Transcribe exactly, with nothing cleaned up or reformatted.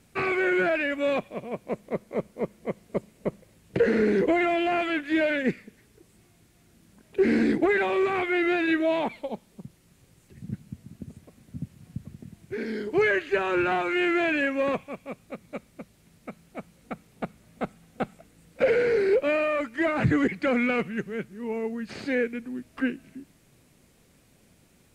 love him anymore. We don't love him, Jimmy. We don't love him anymore. We don't love him anymore. Oh, God, we don't love you anymore. We sin and we grieve you.